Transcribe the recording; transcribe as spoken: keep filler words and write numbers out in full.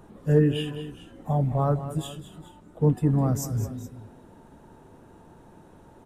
As Almades continuassem